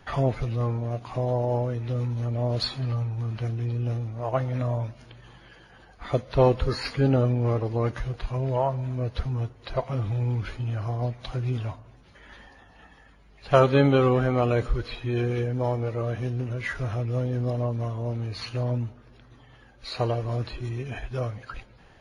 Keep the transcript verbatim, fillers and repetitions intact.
خافضا وقائدا وناصرا ودليلا وعينا حتى تسكن أرضك طوعا وتمتعه فيها طويلا. تقدیم به روح ملکوتی امام راحل و شهدای بنا مقام اسلام صلواتی اهدا می‌کنیم.